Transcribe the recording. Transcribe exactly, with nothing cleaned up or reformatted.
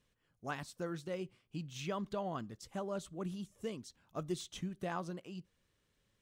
Last Thursday, he jumped on to tell us what he thinks of this two thousand eight